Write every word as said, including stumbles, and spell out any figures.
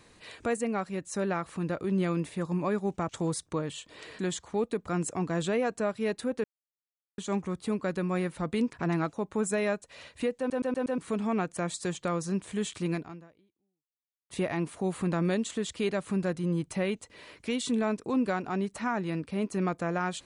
Bei senger Zöllach vun der Union firm Europa Straßburg. Lech Quote brands engagéierter huete Jean-Claude Juncker de Moie Verbind an enger proposéiert fir dem vun hundertsechzigtausend Flüchtlingen an der E U. Fir eng froh vun der Mënschlechkeet vun der Dignitéit, Griechenland, Ungarn an Italien kennte mat der Lage